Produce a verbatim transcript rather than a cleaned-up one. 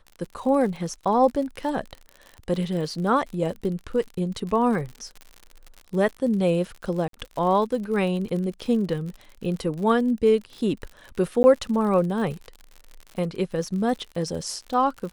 The corn has all been cut, but it has not yet been put into barns. Let the knave collect all the grain in the kingdom into one big heap before tomorrow night, and if as much as a stalk of